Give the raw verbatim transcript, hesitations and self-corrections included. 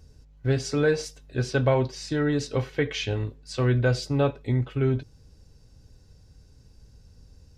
This list is about series of fiction, so it does not include